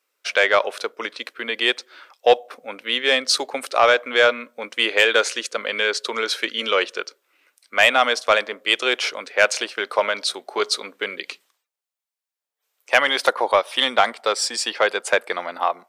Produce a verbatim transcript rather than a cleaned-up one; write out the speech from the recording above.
Steiger auf der Politikbühne geht, ob und wie wir in Zukunft arbeiten werden und wie hell das Licht am Ende des Tunnels für ihn leuchtet. Mein Name ist Valentin Petritsch und herzlich willkommen zu Kurz und Bündig. Herr Minister Kocher, vielen Dank, dass Sie sich heute Zeit genommen haben.